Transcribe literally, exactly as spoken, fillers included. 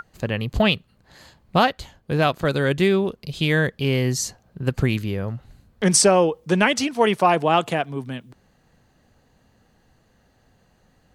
at any point. But without further ado, here is the preview. And so the nineteen forty-five Wildcat movement